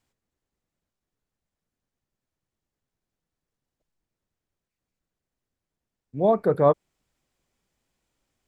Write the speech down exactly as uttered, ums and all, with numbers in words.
Muhakkak abi.